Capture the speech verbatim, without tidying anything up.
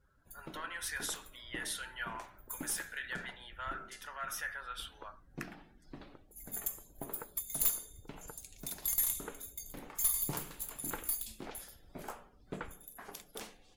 Antonio si assopì e sognò, come sempre gli avveniva, di trovarsi a casa sua.